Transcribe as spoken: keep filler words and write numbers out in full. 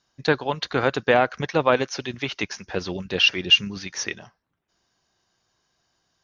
Hintergrund gehörte Berg mittlerweile zu den wichtigsten Personen der schwedischen Musikszene.